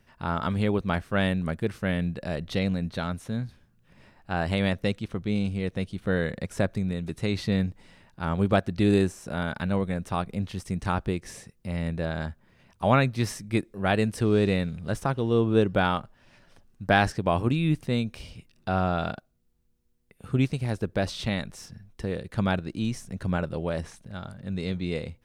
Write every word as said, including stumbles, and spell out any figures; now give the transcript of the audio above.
Uh, I'm here with my friend, my good friend, uh, Jalen Johnson. Uh, hey, man, thank you for being here. Thank you for accepting the invitation. Um, we're about to do this. Uh, I know we're going to talk interesting topics, and uh, I want to just get right into it, and let's talk a little bit about basketball. Who do you think uh, who do you think has the best chance to come out of the East and come out of the West uh, in the N B A?